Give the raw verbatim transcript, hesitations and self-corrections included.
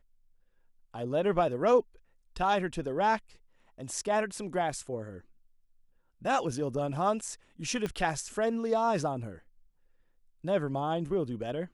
I led her by the rope, tied her to the rack, and scattered some grass for her. That was ill done, Hans. You should have cast friendly eyes on her. Never mind, we'll do better.